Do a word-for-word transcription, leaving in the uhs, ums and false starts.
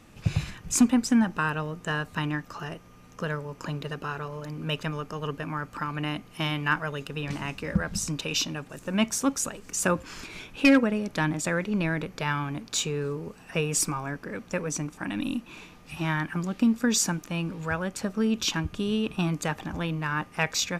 Sometimes in the bottle, the finer cut glitter will cling to the bottle and make them look a little bit more prominent and not really give you an accurate representation of what the mix looks like. So here what I had done is I already narrowed it down to a smaller group that was in front of me. And I'm looking for something relatively chunky and definitely not extra